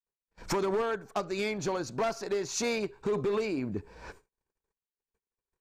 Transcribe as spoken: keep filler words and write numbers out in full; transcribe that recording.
For the word of the angel is, blessed is she who believed,